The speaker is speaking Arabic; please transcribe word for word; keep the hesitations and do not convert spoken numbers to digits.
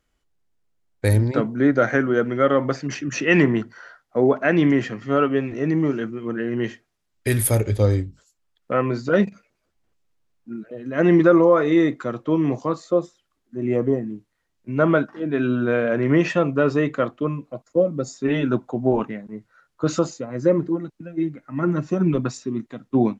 فاهمني؟ طب ليه ده حلو يا ابني، جرب. بس مش مش انمي، هو انيميشن. في فرق بين الانمي والإب- والانيميشن. ايه الفرق طيب؟ فاهم ازاي؟ ال- الانمي ده اللي هو ايه، كرتون مخصص للياباني. انما ال- الانيميشن ده زي كرتون اطفال بس ايه للكبار يعني. قصص يعني زي ما تقول لك كده ايه، عملنا فيلم بس بالكرتون.